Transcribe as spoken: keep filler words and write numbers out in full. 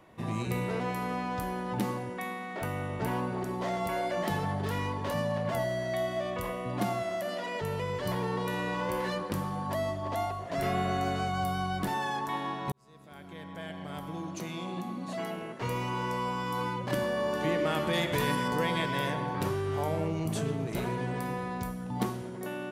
Baby, bringing them home to me.